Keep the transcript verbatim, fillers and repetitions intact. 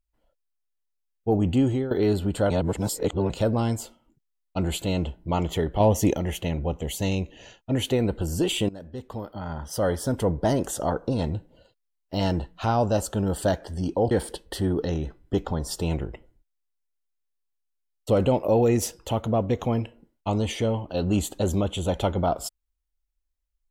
What we do here is we try to have economic headlines, understand monetary policy, understand what they're saying, understand the position that Bitcoin, uh, sorry, central banks are in, and how that's going to affect the shift to a Bitcoin standard. So I don't always talk about Bitcoin on this show, at least as much as I talk about